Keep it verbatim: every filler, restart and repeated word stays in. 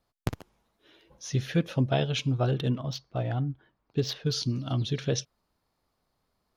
Sie führt vom Bayerischen Wald in Ostbayern bis Füssen am Südwestlichen